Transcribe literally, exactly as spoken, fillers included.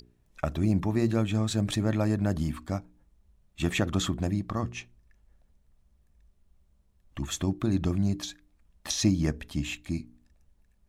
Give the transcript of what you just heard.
A tu jim pověděl, že ho sem přivedla jedna dívka, že však dosud neví proč. Tu vstoupili dovnitř tři jeptišky,